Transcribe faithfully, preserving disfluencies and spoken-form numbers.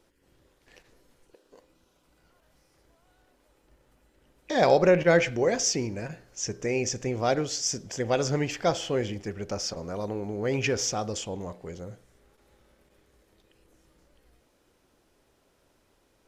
É, obra de arte boa é assim, né? Você tem, você tem vários, você tem várias ramificações de interpretação, né? Ela não, não é engessada só numa coisa, né?